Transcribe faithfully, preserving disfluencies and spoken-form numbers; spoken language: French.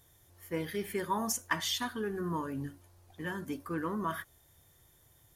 fait référence à Charles Le Moyne, l'un des colons marqués.